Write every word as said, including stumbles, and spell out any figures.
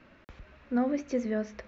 новости звезд